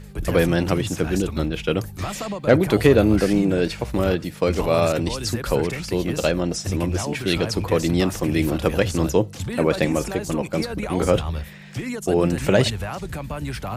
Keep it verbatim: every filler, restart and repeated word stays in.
Aber immerhin habe ich einen Verbündeten an der Stelle. Ja gut, okay, dann, dann ich hoffe mal, die Folge war nicht zu chaotisch. So mit drei Mann, das ist immer ein bisschen schwieriger zu koordinieren, von wegen Unterbrechen und so. Aber ich denke mal, das kriegt man auch ganz gut angehört. Und vielleicht